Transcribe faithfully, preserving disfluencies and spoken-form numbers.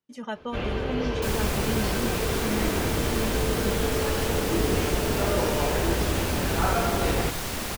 Du rapport des familles